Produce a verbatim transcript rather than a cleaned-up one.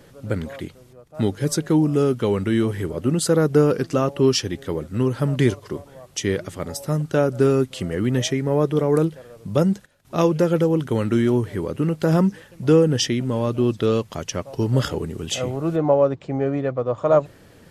بند کړي. موږ هڅه کوو له ګاونډیو هیوادونو سره د اطلاعاتو شریکول نور هم ډیر کړو چې افغانستان ته د کیمیاوي نشئی موادو راوړل بند او دغه ډول ګاونډیو هیوادونو ته هم د نشئی موادو د قاچاقو مخه ونیول شي. ورود مواد کیمیاوی را به داخل